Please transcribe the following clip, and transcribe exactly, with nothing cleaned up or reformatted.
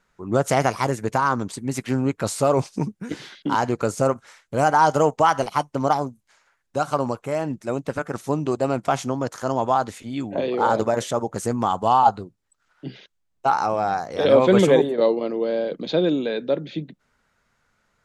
والواد ساعتها الحارس بتاعها ممس- مسك جون ويك كسره. قعدوا يكسروا الولاد، قعدوا يضربوا في بعض لحد ما راحوا دخلوا مكان، لو انت فاكر الفندق ده ما ينفعش ان هم يتخانقوا مع بعض فيه، ايوه وقعدوا ايوه. بقى يشربوا كاسين مع بعض و... لا هو يعني هو هو فيلم بشوفه. غريب عموما، ومشاهد الضرب فيه